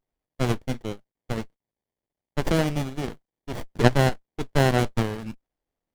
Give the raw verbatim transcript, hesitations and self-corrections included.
other people, like, that's all I need to do. Just get that, get that out there, and